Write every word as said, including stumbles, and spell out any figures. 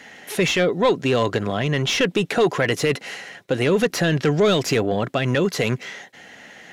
Fisher wrote the organ line and should be co-credited, but they overturned the royalty award by noting